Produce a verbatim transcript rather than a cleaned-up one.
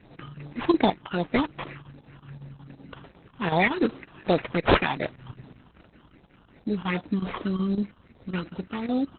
Isn't that perfect? Alright, let's get started. You have no phone ready to follow.